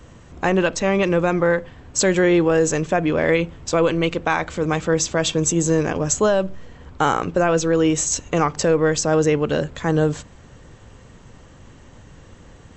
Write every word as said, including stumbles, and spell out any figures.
I ended up tearing it in November. Surgery was in February, so I wouldn't make it back for my first freshman season at West Lib. Um, but I was released in October, so I was able to kind of